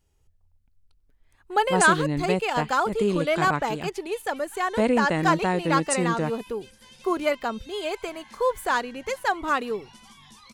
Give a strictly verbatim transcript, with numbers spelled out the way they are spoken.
મને રાહત થઈ કે અગાઉથી ખુલેલા પેકેજની સમસ્યાનું તાત્કાલિક નિરાકરણ આવ્યું હતું. કુરિયર કંપનીએ તેને ખૂબ સારી રીતે સંભાળ્યું.